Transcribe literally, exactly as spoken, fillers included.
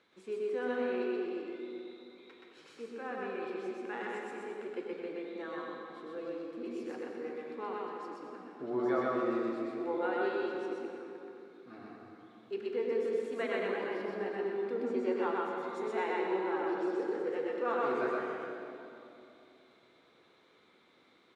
Je sais pas, mais je sais pas si c'est peut-être maintenant. Je vois une idée, ça peut être toi, je sais pas. Ou regarder. Ou regarder, je sais pas. Et puis peut-être si madame, je sais pas, toutes ces erreurs, c'est ça, elle est là, je sais pas, c'est la victoire.